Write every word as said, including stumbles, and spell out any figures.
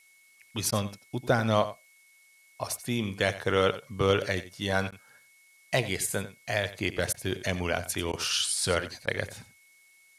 viszont utána a Steam Deckről egy ilyen egészen elképesztő emulációs szörnyeteget